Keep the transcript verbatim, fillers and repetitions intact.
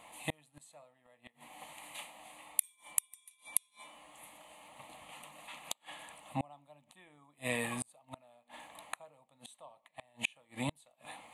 Here's the celery right here. And what I'm going to do is I'm going to cut open the stalk and show you the inside.